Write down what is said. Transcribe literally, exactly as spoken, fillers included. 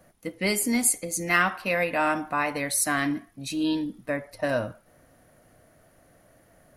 The business is now carried on by their son, Jean Berthoud.